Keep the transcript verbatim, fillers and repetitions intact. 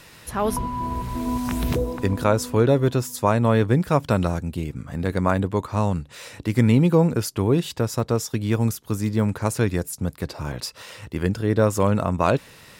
Im Kreis Fulda wird es zwei neue Windkraftanlagen geben, in der Gemeinde Burghaun. Die Genehmigung ist durch, das hat das Regierungspräsidium Kassel jetzt mitgeteilt. Die Windräder sollen am Wald